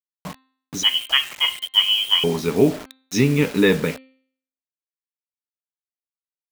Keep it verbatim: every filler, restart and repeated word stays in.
zéro zéro, Digne-les-Bains.